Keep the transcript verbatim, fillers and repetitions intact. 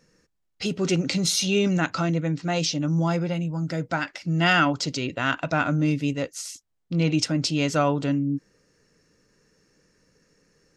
people didn't consume that kind of information. And why would anyone go back now to do that about a movie that's nearly twenty years old? And